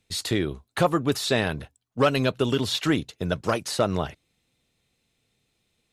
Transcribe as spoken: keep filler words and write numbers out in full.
too, covered with sand, running up the little street in the bright sunlight.